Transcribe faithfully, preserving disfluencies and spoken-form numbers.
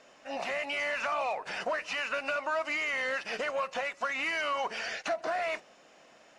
ten years old, which is the number of years it will take for you to pay